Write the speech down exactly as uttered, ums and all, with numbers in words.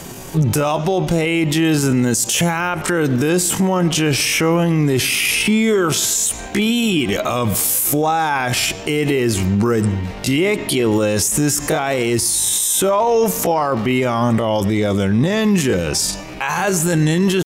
double pages in this chapter. This one just showing the sheer speed of Flash. It is ridiculous. This guy is so far beyond all the other ninjas. As the ninjas